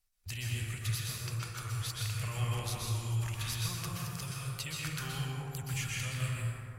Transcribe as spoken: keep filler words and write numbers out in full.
Древние протестанты, которые стали правовозом протестантов, это те, кто не почитали